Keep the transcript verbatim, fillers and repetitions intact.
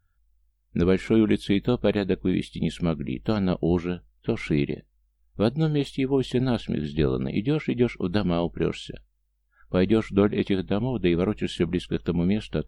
На большой улице и то порядок вывести не смогли, то она уже, то шире. В одном месте и вовсе насмех сделано, идешь, идешь, в дома упрешься. Пойдешь вдоль этих домов, да и воротишься близко к тому месту,